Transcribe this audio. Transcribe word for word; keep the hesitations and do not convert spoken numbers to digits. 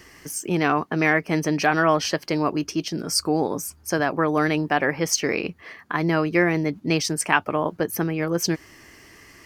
you know, Americans in general shifting what we teach in the schools so that we're learning better history. I know you're in the nation's capital, but some of your listeners